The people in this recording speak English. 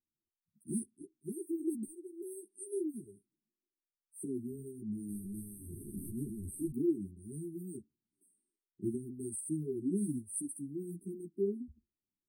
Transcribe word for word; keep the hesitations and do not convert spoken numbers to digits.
You, you think you're better than me anyway. So, yeah, man, man, she did, all right. We gotta make sure at least sixty-one coming through.